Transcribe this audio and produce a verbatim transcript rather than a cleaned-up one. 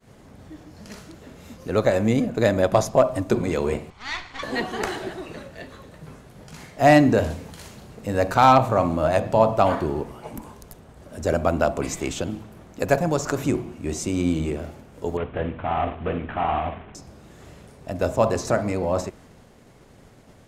Để look at me, look at my passport, and took me away. And uh, in the car from uh, airport down to Jalan Bandar police station, at that time was curfew. You see uh, overturned cars, burning cars. And the thought that struck me was,